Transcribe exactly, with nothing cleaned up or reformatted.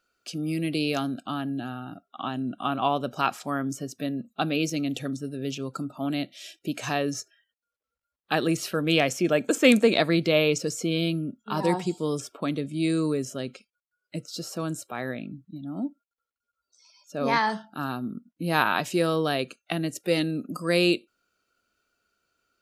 community on on uh, on on all the platforms has been amazing in terms of the visual component, because at least for me, I see like the same thing every day. So seeing yeah. other people's point of view is like, it's just so inspiring, you know? So yeah. um yeah, I feel like, and it's been great